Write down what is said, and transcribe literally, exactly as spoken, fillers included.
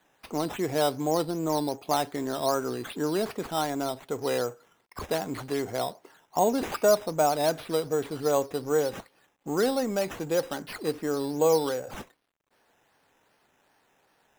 once you have more than normal plaque in your arteries, your risk is high enough to where statins do help. All this stuff about absolute versus relative risk really makes a difference if you're low risk.